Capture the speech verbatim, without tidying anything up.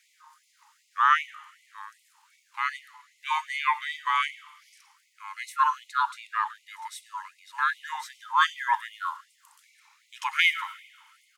That's what I want to talk to you about a bit this morning, is not using the render of it all. You can handle